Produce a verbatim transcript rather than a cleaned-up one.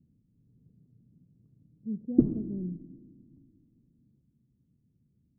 Уйти от погони.